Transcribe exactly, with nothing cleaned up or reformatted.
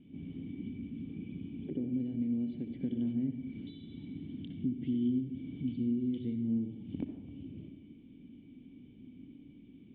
Chrome में जाने के बाद सर्च करना है बी जे रिमूव।